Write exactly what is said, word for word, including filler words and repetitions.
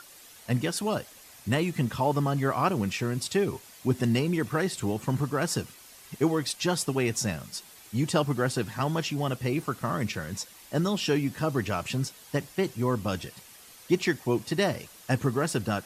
And guess what? Now you can call them on your auto insurance too with the Name Your Price tool from Progressive. It works just the way it sounds. You tell Progressive how much you want to pay for car insurance, and they'll show you coverage options that fit your budget. Get your quote today at progressive dot